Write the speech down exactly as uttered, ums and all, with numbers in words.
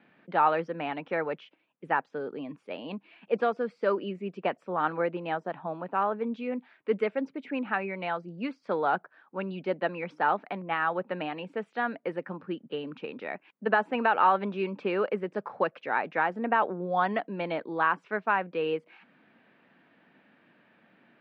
dollars a manicure, which is absolutely insane. It's also so easy to get salon-worthy nails at home with Olive and June. The difference between how your nails used to look when you did them yourself and now with the Mani system is a complete game changer. The best thing about Olive and June, too, is it's a quick dry. Dries in about one minute, lasts for five days,